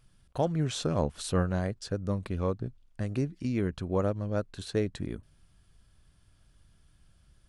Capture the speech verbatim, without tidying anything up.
"Calm yourself, Sir Knight," said Don Quixote, "and give ear to what I am about to say to you.